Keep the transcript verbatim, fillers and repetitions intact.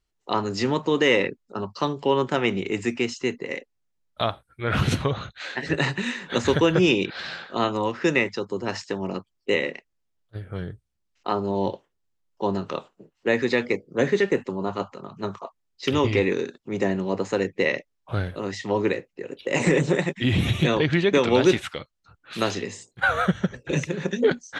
あの、地元で、あの、観光のために餌付けしてて、あ、なるほど。そこに、あの、船ちょっと出してもらって、はいはい。あの、こうなんか、ライフジャケット、ライフジャケットもなかったな。なんか、シュノーケええ、ルみたいの渡されて、はい。よし、潜れって言われて。ええ、でも、ライフジャケットでも潜っ、なしですか？なしです。